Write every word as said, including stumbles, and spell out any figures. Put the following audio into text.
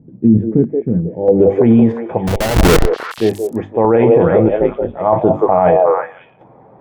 inscription on the frieze commemorate this restoration undertaken after the fire.